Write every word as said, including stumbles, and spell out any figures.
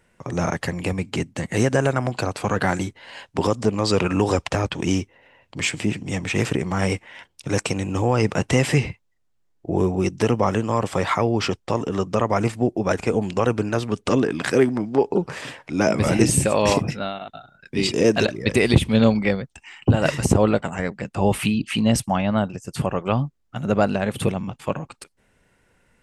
لا كان جامد جدا، هي ده اللي انا ممكن اتفرج عليه بغض النظر اللغة بتاعته ايه. مش في يعني مش هيفرق معايا. لكن ان هو يبقى تافه و- ويتضرب عليه نار فيحوش الطلق اللي اتضرب عليه في بقه وبعد كده يقوم ضارب الناس بالطلق اللي خارج من بقه. لا بتحس معلش. اه لا، دي مش دي قادر لا يعني. بتقلش منهم جامد. لا لا، بس هقول لك على حاجه بجد، هو في في ناس معينه اللي تتفرج لها. انا ده بقى اللي عرفته لما اتفرجت.